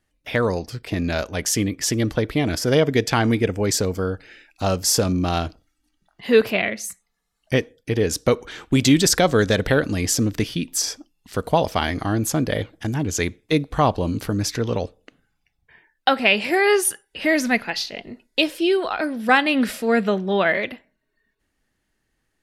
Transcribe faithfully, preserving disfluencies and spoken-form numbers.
Harold can uh, like sing, sing and play piano. So they have a good time. We get a voiceover of some. Uh, Who cares? It It is. But we do discover that apparently some of the heats for qualifying are on Sunday. And that is a big problem for Mister Little. Okay, here's here's my question. If you are running for the Lord,